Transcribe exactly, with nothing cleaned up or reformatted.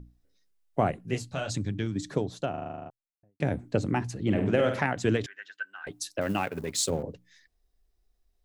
right, this person can do this cool stuff. Go, doesn't matter. You know, there are characters who literally, they're just a knight. They're a knight with a big sword.